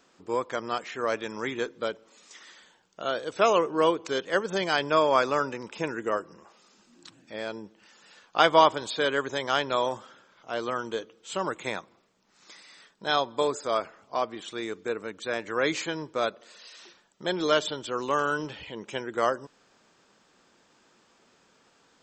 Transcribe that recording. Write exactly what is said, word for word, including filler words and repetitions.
book. I'm not sure I didn't read it, but uh, a fellow wrote that everything I know I learned in kindergarten. And I've often said everything I know I learned at summer camp. Now, both are obviously a bit of exaggeration, but many lessons are learned in kindergarten.